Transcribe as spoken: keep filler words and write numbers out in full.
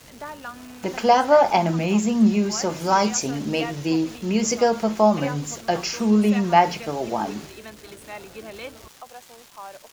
The clever and amazing use of lighting make the musical performance a truly magical one.